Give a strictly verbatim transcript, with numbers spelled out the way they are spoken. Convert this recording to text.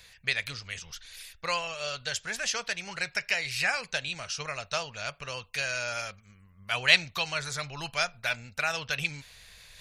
bé, d'aquí uns mesos. Però eh, després d'això tenim un repte que ja el tenim a sobre la taula, però que veurem com es desenvolupa. D'entrada ho tenim